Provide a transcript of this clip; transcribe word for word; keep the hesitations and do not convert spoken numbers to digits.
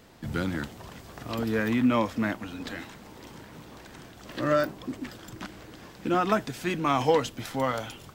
You've been here. Oh, yeah, you'd know if Matt was in town. All right. You know, I'd like to feed my horse before I